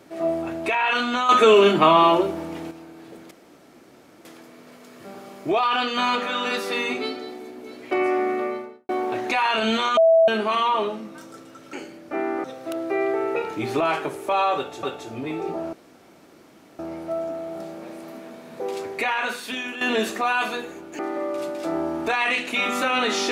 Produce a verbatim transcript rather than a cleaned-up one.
I got an uncle in Holland. What an uncle is he? I got an uncle in Holland. He's like a father to, to me. I got a suit in his closet that he keeps on his shelf.